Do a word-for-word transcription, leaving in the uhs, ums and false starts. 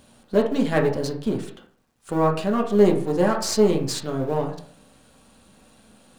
Let me have it as a gift, for I cannot live without seeing Snow White."